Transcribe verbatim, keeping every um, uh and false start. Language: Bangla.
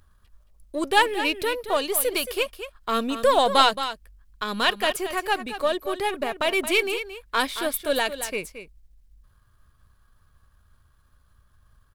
উদার রিটার্ন পলিসি দেখে আমি তো অবাক! আমার কাছে থাকা বিকল্পটার ব্যাপারে জেনে আশ্বস্ত লাগছে।